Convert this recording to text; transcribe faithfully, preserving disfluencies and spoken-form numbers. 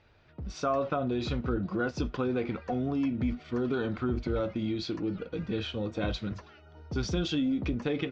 A solid foundation for aggressive play that can only be further improved throughout the use with additional attachments. So essentially, you can take an